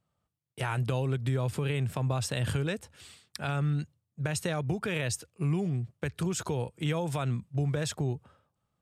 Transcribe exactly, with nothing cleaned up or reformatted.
ja, een dodelijk duo voorin, Van Basten en Gullit. Um, bij Steaua Boekarest, Lung, Petruško, Jovan, Bumbescu